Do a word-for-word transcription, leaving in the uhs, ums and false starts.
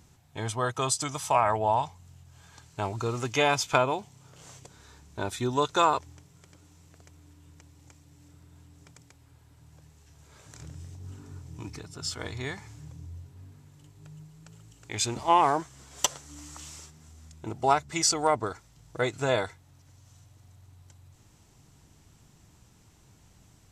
Here's where it goes through the firewall. Now we'll go to the gas pedal. Now if you look up, let me get this right here. Here's an arm and a black piece of rubber right there.